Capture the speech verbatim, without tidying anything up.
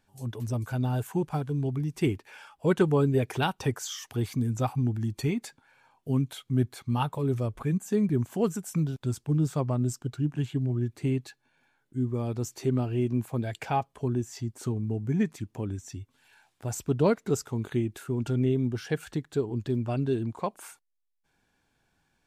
und unserem Kanal Fuhrpark und Mobilität. Heute wollen wir Klartext sprechen in Sachen Mobilität und mit Marc-Oliver Prinzing, dem Vorsitzenden des Bundesverbandes Betriebliche Mobilität, über das Thema reden, von der Car Policy zur Mobility Policy. Was bedeutet das konkret für Unternehmen, Beschäftigte und den Wandel im Kopf?